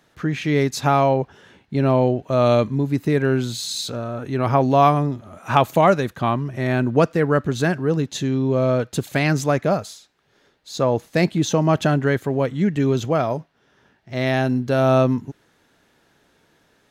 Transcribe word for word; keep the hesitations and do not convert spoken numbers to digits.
appreciates how, you know, uh, movie theaters, uh, you know, how long, how far they've come and what they represent really to, uh, to fans like us. So thank you so much, Andre, for what you do as well. And, um,